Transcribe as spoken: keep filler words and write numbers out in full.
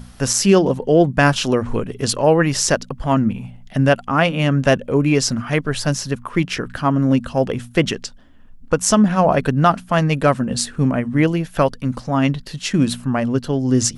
The seal of old bachelorhood is already set upon me, and that I am that odious and hypersensitive creature commonly called a fidget. But somehow I could not find the governess whom I really felt inclined to choose for my little Lizzie.